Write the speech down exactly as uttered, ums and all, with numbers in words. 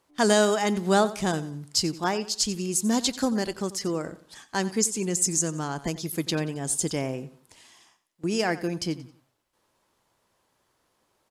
Hello and welcome to Y H T V's Magical Medical Tour. I'm Christina Souza-Ma. Thank you for joining us today. We are going to